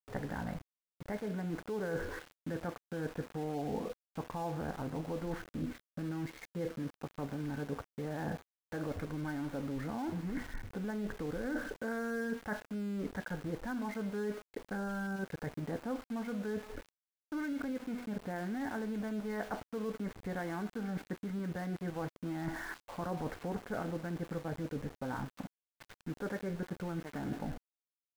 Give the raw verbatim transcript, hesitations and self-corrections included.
i tak dalej. Tak jak dla niektórych detoksy typu sokowe albo głodówki będą świetnym sposobem na redukcję tego, czego mają za dużo, mhm. to dla niektórych y, taki, taka dieta może być, y, czy taki detoks może być może niekoniecznie śmiertelny, ale nie będzie absolutnie wspierający, wręcz przeciwnie, będzie właśnie chorobotwórczy albo będzie prowadził do dysbalansu. To tak jakby tytułem wstępu.